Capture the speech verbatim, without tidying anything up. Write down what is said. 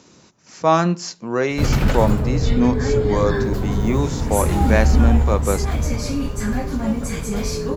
Funds raised from these notes were to be used for investment purposes.